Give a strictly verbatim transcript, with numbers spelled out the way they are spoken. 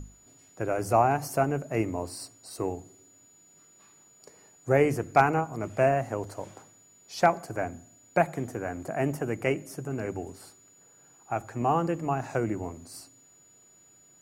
that Isaiah son of Amos saw. Raise a banner on a bare hilltop. Shout to them, beckon to them to enter the gates of the nobles. I have commanded my holy ones.